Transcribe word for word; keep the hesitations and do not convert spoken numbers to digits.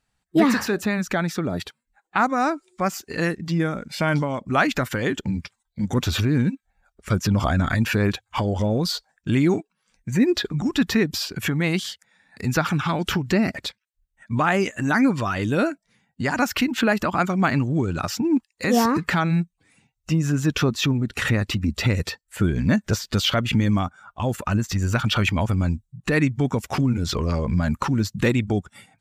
Witze ja. zu erzählen ist gar nicht so leicht. Aber was äh, dir scheinbar leichter fällt, und um Gottes Willen, falls dir noch einer einfällt, hau raus, Leo, sind gute Tipps für mich in Sachen How to Dad. Bei Langeweile, ja, das Kind vielleicht auch einfach mal in Ruhe lassen. Es ja. kann diese Situation mit Kreativität füllen. Ne? Das, das schreibe ich mir immer auf. Alles diese Sachen schreibe ich mir auf in mein Daddy Book of Coolness oder mein cooles Daddy Book.